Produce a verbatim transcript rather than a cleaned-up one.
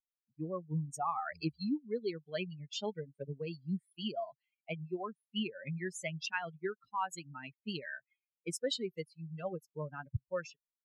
your wounds are. If you really are blaming your children for the way you feel and your fear, and you're saying, child, you're causing my fear, especially if it's, you know, it's blown out of proportion.